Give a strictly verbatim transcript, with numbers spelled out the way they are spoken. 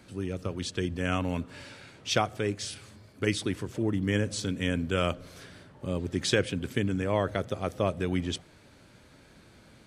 I thought we stayed down on shot fakes basically for forty minutes, and, and uh, uh, with the exception of defending the arc, I, th- I thought that we just